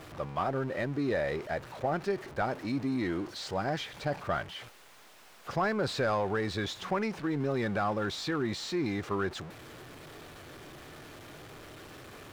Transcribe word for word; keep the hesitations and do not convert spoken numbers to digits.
the modern M B A at quantic.edu slash TechCrunch. Climacell raises twenty-three million dollars Series C for its